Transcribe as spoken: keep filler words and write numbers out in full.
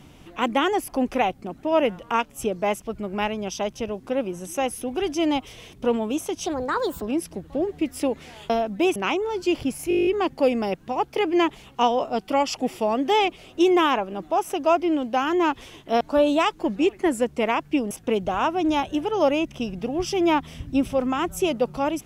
A danas konkretno, pored akcije besplatnog merenja šećera u krvi za sve sugrađane, promovisat ćemo novu insulinsku pumpicu bez najmlađih i svima kojima je potrebna, a o trošku fonda je. I naravno, posle godinu dana koja je jako bitna za terapiju predavanja i vrlo retkih druženja, informacije do koriste